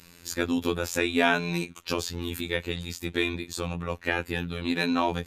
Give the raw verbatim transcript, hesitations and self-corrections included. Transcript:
scaduto da sei anni, ciò significa che gli stipendi sono bloccati al duemilanove.